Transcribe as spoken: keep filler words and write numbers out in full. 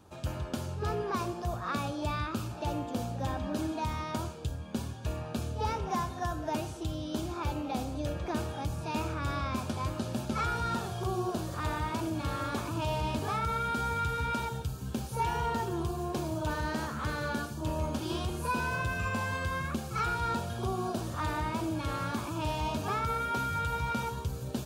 Membantu ayah dan juga bunda, jaga kebersihan dan juga kesehatan. Aku anak hebat, semua aku bisa. Aku anak hebat,